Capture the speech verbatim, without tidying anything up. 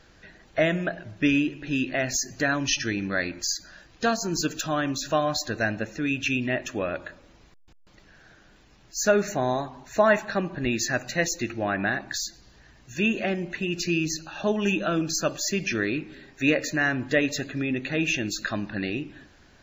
M B P S downstream rates, dozens of times faster than the three G network. So far, five companies have tested WiMAX. V N P T's wholly owned subsidiary, Vietnam Data Communications Company,